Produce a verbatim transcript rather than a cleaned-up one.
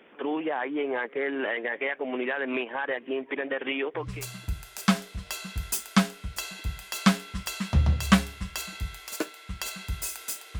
patrulla ahí en aquel en aquella comunidad de Mijares, aquí en Pinar del Río, porque